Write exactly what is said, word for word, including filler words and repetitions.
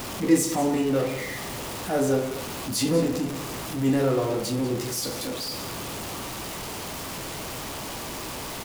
It is found in the as a genolithic mineral or genolithic structures.